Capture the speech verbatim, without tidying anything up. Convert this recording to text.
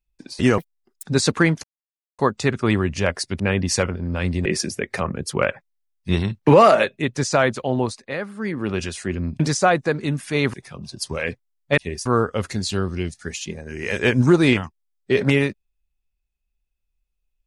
you know, the Supreme Court typically rejects between ninety-seven and ninety cases that come its way. Mm-hmm. But it decides almost every religious freedom and decides them in favor that comes its way in favor of conservative Christianity. And, and really, yeah. I mean, it,